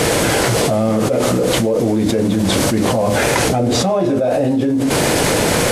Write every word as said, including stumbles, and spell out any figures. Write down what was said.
Uh, that, that's what all these engines require. And the size of that engine